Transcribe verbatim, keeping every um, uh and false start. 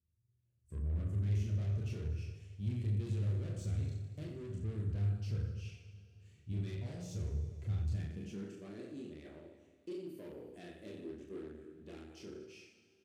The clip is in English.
For more information about the church, you can visit our website, edwardsburg dot church. You may also contact the church via email, info at edwardsburg dot church.